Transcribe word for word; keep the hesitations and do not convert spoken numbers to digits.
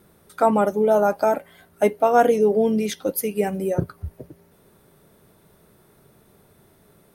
Kezka mardula dakar aipagarri dugun disko txiki handiak.